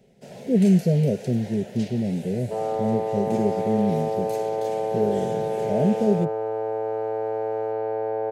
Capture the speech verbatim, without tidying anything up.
또 현장이 어떤지 궁금한데요. 정확히 이루어지고 있는지 또 다음 달부터